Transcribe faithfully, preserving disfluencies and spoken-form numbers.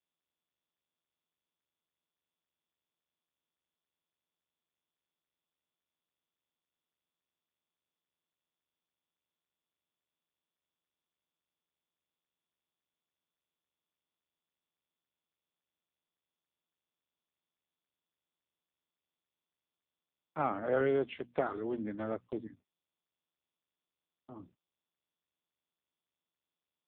Ah, e avete accettato, quindi è andata così. Ah.